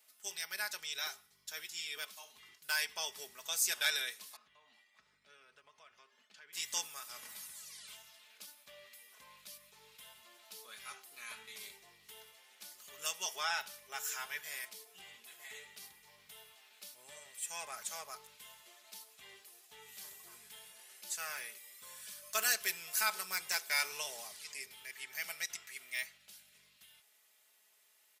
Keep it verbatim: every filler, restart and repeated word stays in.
พวกนี้ไม่น่าจะมีละใช้วิธีแบบไดเป่าผมแล้วก็เสียบได้เลยเออแต่เมื่อก่อนเขาใช้วิธีต้มมาครับสวยครับงานดีเราบอกว่าราคาไม่แพงไม่แพงโอ้ชอบอ่ะชอบอ่ะใช่ก็ได้เป็นคราบน้ำมันจากการหล่อพี่ตินในพิมพ์ให้มันไม่ติดพิมพ์ไง